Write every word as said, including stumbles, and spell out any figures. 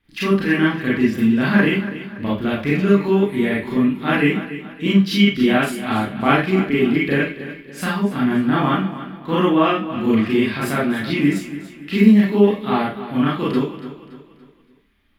ᱪᱷᱚᱛ ᱨᱮᱱᱟᱜ ᱠᱟᱹᱴᱤᱡ ᱫᱤᱱ ᱞᱟᱦᱟᱨᱮ ᱵᱟᱯᱞᱟ ᱛᱤᱨᱞᱟᱹ ᱠᱚ ᱮᱭᱟᱭ ᱠᱷᱚᱱ ᱟᱨᱮ ᱤᱧᱪᱤ ᱯᱮᱸᱭᱟᱡ ᱟᱨ ᱵᱟᱨᱜᱮᱞ ᱯᱮ ᱞᱤᱴᱟᱨ ᱥᱟᱦᱚᱵ ᱟᱱᱟᱜ ᱱᱟᱣᱟᱱ ᱠᱚᱨᱚᱣᱟ ᱜᱳᱞᱜᱮ ᱦᱟᱥᱟ ᱨᱮᱱᱟᱜ ᱡᱤᱱᱤᱥ ᱠᱤᱨᱤᱧ ᱟᱠᱚ ᱟᱨ ᱚᱱᱟ ᱠᱚᱫᱚ